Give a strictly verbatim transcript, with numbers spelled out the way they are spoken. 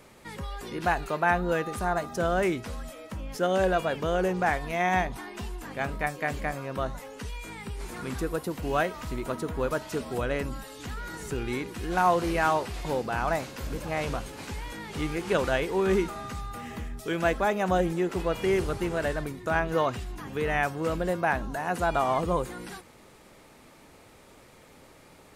Thì bạn có ba người tại sao lại chơi? Chơi là phải bơ lên bảng nha. Căng căng căng căng anh em ơi. Mình chưa có chiêu cuối, chỉ bị có chiêu cuối bật chiêu cuối lên. Xử lý Laudiao hổ báo này, biết ngay mà. Nhìn cái kiểu đấy, ui. Ui may quá anh em ơi, hình như không có team, có team ở đấy là mình toang rồi. Vì là vừa mới lên bảng đã ra đó rồi.